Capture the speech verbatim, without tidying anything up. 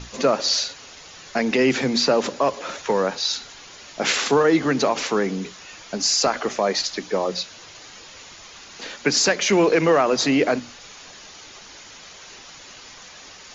us and gave himself up for us, a fragrant offering and sacrifice to God. But sexual immorality and